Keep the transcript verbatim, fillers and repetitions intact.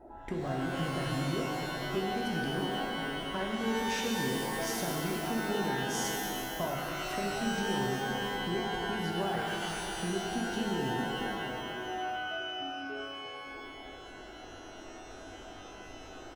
To widen the video, in the video, I am going to show you some beautiful moments of Frankie Dion with his wife, Nicki Minaj.